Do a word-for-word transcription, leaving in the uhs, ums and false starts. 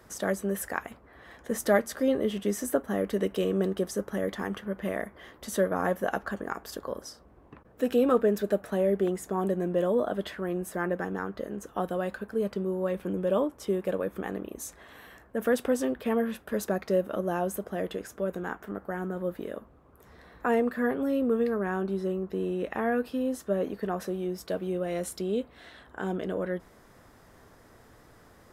Stars in the Sky. The start screen introduces the player to the game and gives the player time to prepare to survive the upcoming obstacles. The game opens with the player being spawned in the middle of a terrain surrounded by mountains, although I quickly had to move away from the middle to get away from enemies. The first-person camera perspective allows the player to explore the map from a ground-level view. I am currently moving around using the arrow keys, but you can also use W A S D um, in order